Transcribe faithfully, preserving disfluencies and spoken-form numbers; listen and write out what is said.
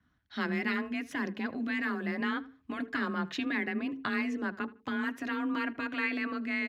हांवें रांगेंत सारकें उबें रावलें ना म्हूण कामाक्षी मॅडमीन आयज म्हाका पांच रावंड मारपाक लायले मगे.